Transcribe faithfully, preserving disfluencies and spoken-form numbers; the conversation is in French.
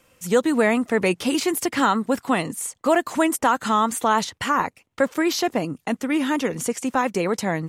you'll be wearing for vacations to come with Quince. Go to quince.com slash pack for free shipping and three sixty-five day returns.